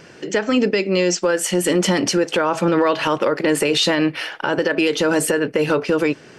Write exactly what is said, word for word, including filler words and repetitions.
Definitely the big news was his intent to withdraw from the World Health Organization. Uh, the W H O has said that they hope he'll re-